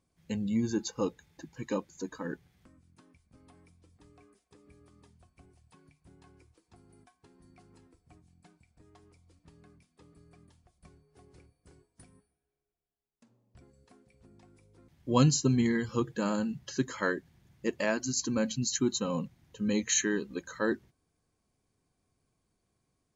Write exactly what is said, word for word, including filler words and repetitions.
and use its hook to pick up the cart. Once the mirror hooked on to the cart, it adds its dimensions to its own to make sure the cart